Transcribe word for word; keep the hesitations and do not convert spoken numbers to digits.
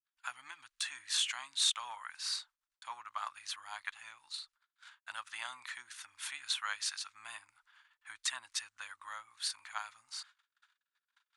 I remember two strange stories told about these ragged hills, and of the uncouth and fierce races of men who tenanted their groves and caverns.